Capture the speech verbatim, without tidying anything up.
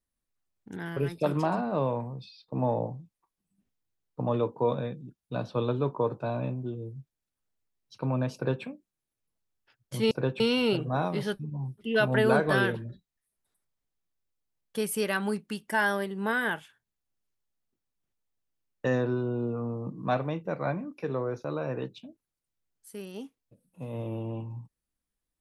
¿Pero Ah, es ya, ya, ya. calmada o es como, como lo, co- eh, las olas lo cortan en el, es como un estrecho, un Sí, estrecho calmado, es eso como, te iba a como un lago, preguntar, digamos. que si era muy picado el mar. El mar Mediterráneo, que lo ves a la derecha, Sí. eh,